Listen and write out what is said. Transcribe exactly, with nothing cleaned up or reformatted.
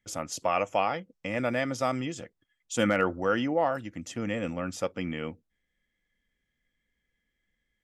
It's on Spotify and on Amazon Music. So no matter where you are, you can tune in and learn something new